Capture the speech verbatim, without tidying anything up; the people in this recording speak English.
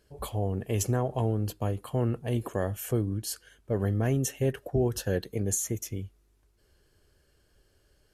Alcon is now owned by ConAgra Foods but remains headquartered in the city.